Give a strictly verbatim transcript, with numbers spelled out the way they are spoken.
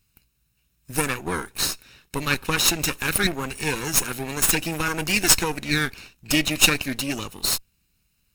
then it works. But my question to everyone is, everyone that's taking vitamin D this COVID year, did you check your D levels?